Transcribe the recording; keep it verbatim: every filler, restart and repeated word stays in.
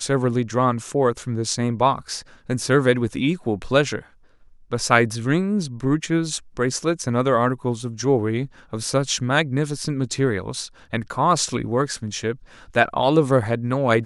severally drawn forth from the same box, and surveyed with equal pleasure. Besides rings, brooches, bracelets, and other articles of jewelry of such magnificent materials and costly workmanship that Oliver had no idea